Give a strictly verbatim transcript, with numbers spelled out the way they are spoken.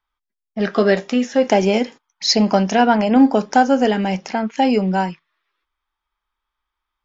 El cobertizo y taller se encontraban en un costado de la maestranza Yungay.